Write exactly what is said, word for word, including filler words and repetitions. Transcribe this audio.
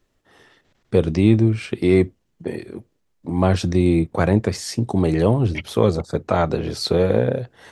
perdidos e eh, mais de quarenta e cinco milhões de pessoas afetadas. Isso é.